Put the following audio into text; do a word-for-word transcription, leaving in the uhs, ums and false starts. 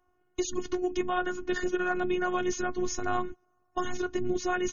इस गुफ्तगू के बाद हज़रत खिज़र नबी अलैहिस्सलातु वस्सलाम और हज़रत मूसा